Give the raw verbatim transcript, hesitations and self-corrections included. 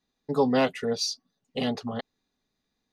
single mattress and my